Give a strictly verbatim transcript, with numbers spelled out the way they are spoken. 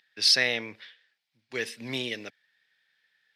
The same with me and the